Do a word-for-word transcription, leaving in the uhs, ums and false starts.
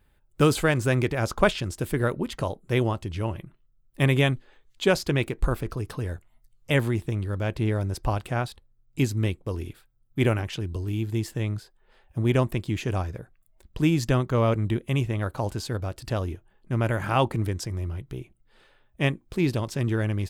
Those friends then get to ask questions to figure out which cult they want to join. And again, just to make it perfectly clear, everything you're about to hear on this podcast is make-believe. We don't actually believe these things, and we don't think you should either. Please don't go out and do anything our cultists are about to tell you, no matter how convincing they might be. And please don't send your enemies